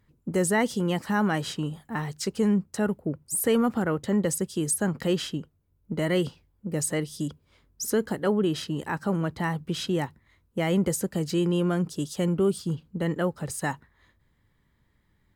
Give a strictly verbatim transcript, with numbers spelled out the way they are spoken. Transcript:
da zakin ya kama shi a cikin tarko, sai mafarautan da suke son kai shi da rai ga sarki suka ɗaure shi a kan wata bishiya yayin da suka je neman keken doki don ɗaukarsa.